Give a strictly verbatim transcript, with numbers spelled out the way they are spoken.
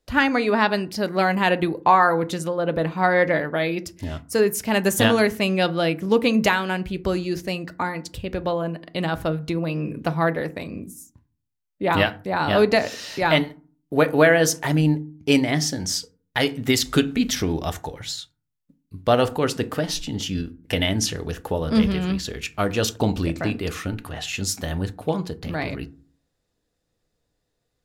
time where you having to learn how to do R, which is a little bit harder, right? Yeah. So it's kind of the similar yeah. thing of like looking down on people you think aren't capable en- enough of doing the harder things. Yeah. Yeah. Yeah. yeah. Oh, de- yeah. And wh- whereas, I mean, in essence, I, this could be true, of course. But of course, the questions you can answer with qualitative mm-hmm. research are just completely different. different questions than with quantitative right. research.